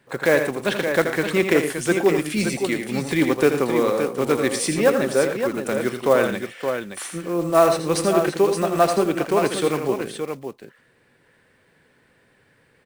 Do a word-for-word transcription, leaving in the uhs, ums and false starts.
какая-то, вот, знаешь, как, как, как некая законы физики внутри вот этого, вот этой вселенной, да, какой-то там виртуальной, на, в основе, на, на основе которой все работает.